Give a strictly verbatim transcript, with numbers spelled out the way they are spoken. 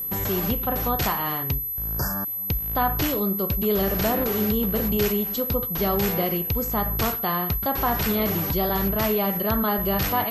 di perkotaan. Tapi untuk dealer baru ini berdiri cukup jauh dari pusat kota, tepatnya di Jalan Raya Dramaga K